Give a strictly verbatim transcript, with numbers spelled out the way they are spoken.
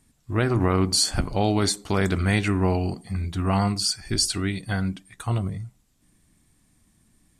Railroads have always played a major role in Durand's history and economy.